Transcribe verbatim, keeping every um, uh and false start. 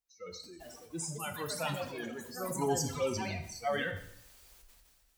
This is my first time at the Rules Symposium. How are you?